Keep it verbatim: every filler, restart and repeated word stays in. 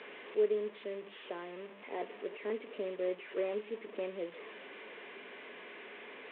Wittgenstein had returned to Cambridge, Ramsay became his